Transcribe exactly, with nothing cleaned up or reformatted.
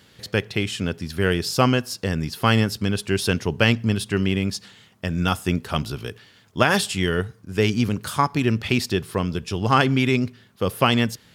expectation at these various summits and these finance minister, central bank minister meetings, and nothing comes of it. Last year, they even copied and pasted from the July meeting for finance